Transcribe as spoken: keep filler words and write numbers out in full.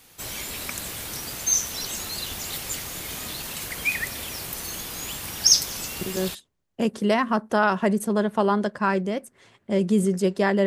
Ekle, hatta haritaları falan da kaydet. E, gezilecek yerlere